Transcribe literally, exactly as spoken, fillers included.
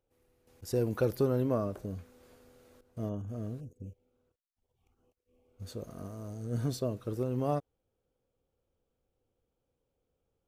Sei un cartone animato? Ah, ah, ok. Non so, ah, non so, un cartone animato.